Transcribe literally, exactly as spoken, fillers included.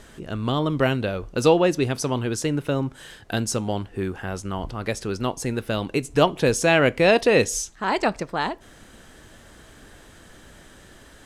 And Marlon Brando. As always, we have someone who has seen the film and someone who has not. Our guest who has not seen the film, it's Doctor Sarah Curtis. Hi, Doctor Platt.